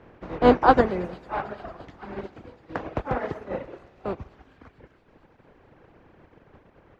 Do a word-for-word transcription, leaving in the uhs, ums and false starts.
In other news. Oh.